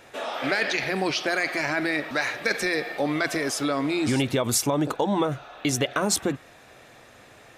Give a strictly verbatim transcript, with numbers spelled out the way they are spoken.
Unity of Islamic Ummah is the aspect